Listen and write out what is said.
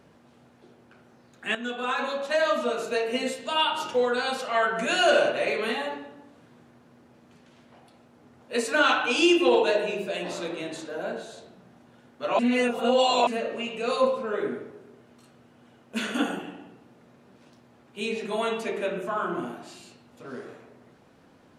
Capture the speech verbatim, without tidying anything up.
And the Bible tells us that His thoughts toward us are good. Amen? It's not evil that He thinks against us, but all the thoughts that we go through, He's going to confirm us through.